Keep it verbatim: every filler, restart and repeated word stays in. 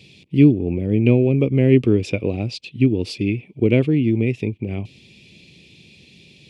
You will marry no one but Mary Bruce at last, you will see, whatever you may think now.